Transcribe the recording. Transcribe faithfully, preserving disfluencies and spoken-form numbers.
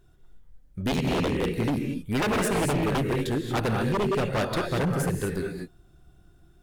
பீதி என்ற கிளி இளவரசியிடம் விடை பெற்று அதன் ஐயரை காப்பாற்ற பறந்து சென்றது.